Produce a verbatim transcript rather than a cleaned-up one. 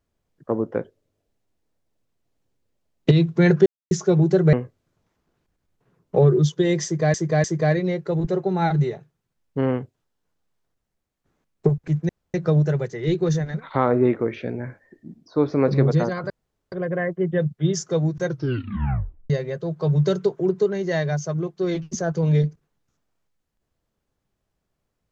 कबूतर। एक पेड़ पे बीस कबूतर बैठे हम्म। और उस पे एक शिकारी शिकारी शिकारी ने एक कबूतर को मार दिया, हम्म। तो कितने कबूतर बचे? यही क्वेश्चन है ना? हाँ, यही क्वेश्चन है। सोच समझ तो के मुझे जहां बताना। तक लग रहा है कि जब बीस कबूतर दिया गया तो कबूतर तो उड़ तो नहीं जाएगा, सब लोग तो एक ही साथ होंगे।